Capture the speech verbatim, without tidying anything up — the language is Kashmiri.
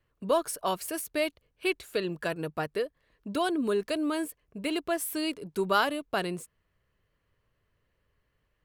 باکس آفسَس پٮ۪ٹھ ہٹ فلم کرنہٕ پتہٕ دۄن مُلکَن منٛز دلیپس سۭتۍ دُبارٕ پنٕنۍ۔